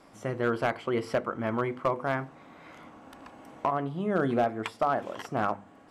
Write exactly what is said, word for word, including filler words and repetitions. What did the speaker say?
said there was actually a separate memory program. On here you have your stylus. Now,